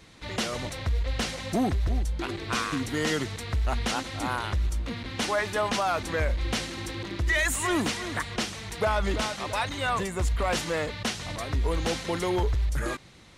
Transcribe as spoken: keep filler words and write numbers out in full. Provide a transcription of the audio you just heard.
Oeh, die baby. Where's your mark, man? Yes, Baby. Jesus Christ, man. Only more polo.